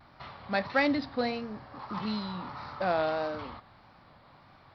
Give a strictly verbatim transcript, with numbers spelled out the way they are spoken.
My friend is playing the uh,